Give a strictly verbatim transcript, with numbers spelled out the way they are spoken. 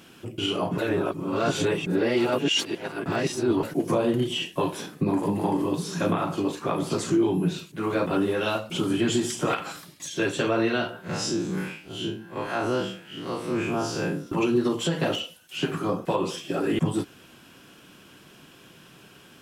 upalić od nową schematu, od kłamstwa swój umysł. Druga bariera, przezwyciężyć strach. Trzecia bariera, pokazać, że to już ma sens. Może nie doczekasz szybko Polski, ale i pozytywnie.